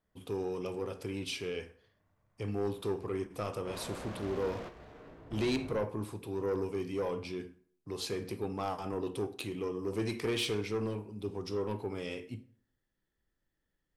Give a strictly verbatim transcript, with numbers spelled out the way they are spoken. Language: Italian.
molto lavoratrice e molto proiettata verso il futuro, lì proprio il futuro lo vedi oggi, lo senti con mano, lo tocchi, lo, lo vedi crescere giorno dopo giorno come i